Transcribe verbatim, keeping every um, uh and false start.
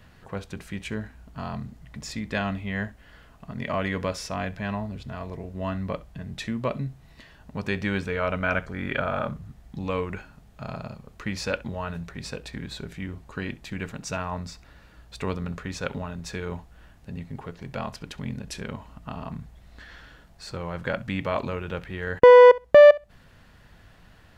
requested feature. Um, you can see down here on the audio bus side panel, there's now a little one but and two button. What they do is they automatically uh, load uh, preset one and preset two. So if you create two different sounds, store them in preset one and two, then you can quickly bounce between the two. Um, so I've got Bbot loaded up here.